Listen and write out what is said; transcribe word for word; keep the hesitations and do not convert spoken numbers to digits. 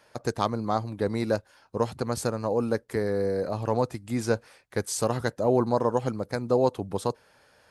قعدت اتعامل معاهم جميله. رحت مثلا اقول لك آه، اهرامات الجيزه، كانت الصراحه كانت اول مره اروح المكان دوت واتبسطت